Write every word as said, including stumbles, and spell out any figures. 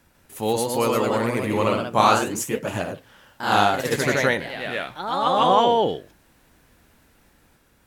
Full spoiler warning if you want to pause it and skip ahead. Uh, it's, it's for training. Yeah. yeah. Oh.